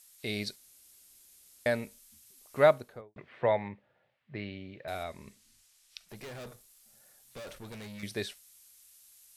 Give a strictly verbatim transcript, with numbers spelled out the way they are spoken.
is and grab the code from the um, the GitHub, but we're going to use this